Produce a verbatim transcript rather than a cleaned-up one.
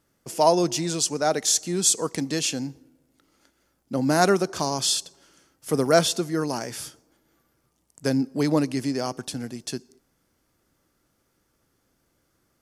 to follow Jesus without excuse or condition, no matter the cost, for the rest of your life, then we want to give you the opportunity to